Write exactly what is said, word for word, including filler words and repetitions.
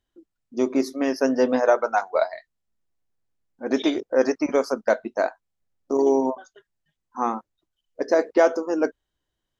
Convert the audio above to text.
जो कि इसमें संजय मेहरा बना हुआ है, ऋतिक ऋतिक रोशन का पिता। तो हाँ। अच्छा, क्या तुम्हें लग